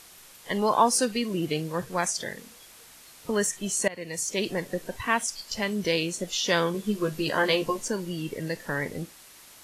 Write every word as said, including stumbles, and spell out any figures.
and will also be leaving Northwestern. Polisky said in a statement that the past ten days have shown he would be unable to lead in the current